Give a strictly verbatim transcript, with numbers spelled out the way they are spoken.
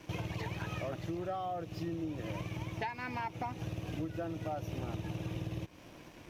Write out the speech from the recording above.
और चूड़ा और चीनी है। क्या नाम है आपका? गुजन पासवान।